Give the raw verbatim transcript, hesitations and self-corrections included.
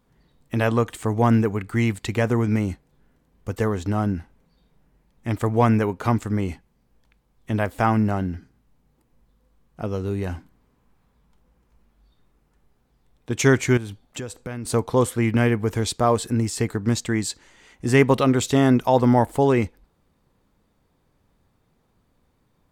And I looked for one that would grieve together with me, but there was none, and for one that would comfort me, and I found none. Alleluia. The Church, who has just been so closely united with her spouse in these sacred mysteries, is able to understand all the more fully